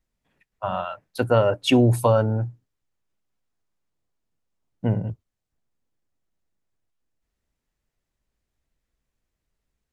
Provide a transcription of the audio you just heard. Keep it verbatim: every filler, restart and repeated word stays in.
呃这个纠纷。嗯